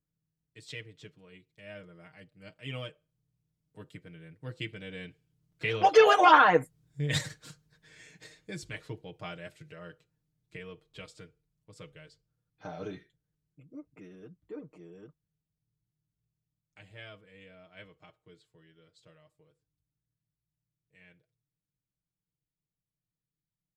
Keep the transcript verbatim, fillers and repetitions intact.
It's Championship League. Yeah, I, I, you know what? We're keeping it in. We're keeping it in. Caleb. We'll do it live. Yeah. It's Mac Football Pod After Dark. Caleb, Justin, what's up, guys? Howdy. Good. Doing good. I have a uh, I have a pop quiz for you to start off with, and